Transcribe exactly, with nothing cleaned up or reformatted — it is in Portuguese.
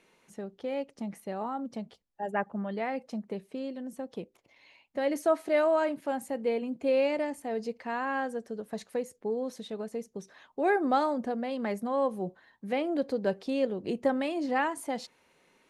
não sei o quê, que tinha que ser homem, tinha que casar com mulher, que tinha que ter filho, não sei o quê. Então ele sofreu a infância dele inteira, saiu de casa, tudo, acho que foi expulso, chegou a ser expulso. O irmão também, mais novo, vendo tudo aquilo e também já se achando